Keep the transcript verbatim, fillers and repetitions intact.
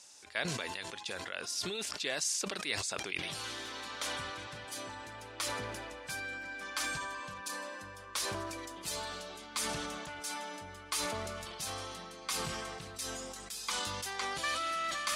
Kan banyak bergenre smooth jazz seperti yang satu ini.